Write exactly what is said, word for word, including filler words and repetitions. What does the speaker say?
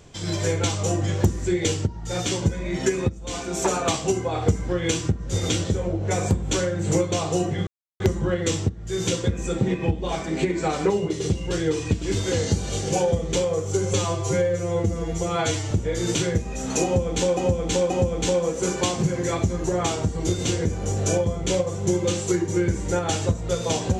And I hope you can see him. Got so many feelings locked inside, I hope I can free him. The show got some friends, well I hope you can bring them. There's a mess of people locked in cage, I know we can free them. It's been one month since I've been on the mic. And it's been one month, one month, one month since my pen got to rise. So it's been one month full of sleepless nights. I spent my whole